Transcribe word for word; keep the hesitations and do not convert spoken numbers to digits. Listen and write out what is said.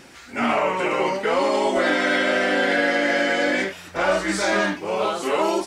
Now don't go away, as we send Paul's rolls